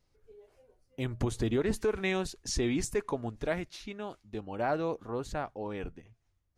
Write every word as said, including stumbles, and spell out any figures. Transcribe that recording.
En posteriores torneos se viste con un traje chino de morado, rosa o verde.